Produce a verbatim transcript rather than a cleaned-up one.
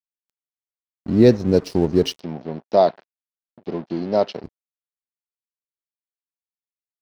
Jedne człowieczki mówią tak, drugie inaczej.